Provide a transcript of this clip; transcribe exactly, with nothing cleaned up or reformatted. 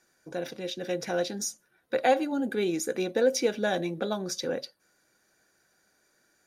definition of intelligence, but everyone agrees that the ability of learning belongs to it.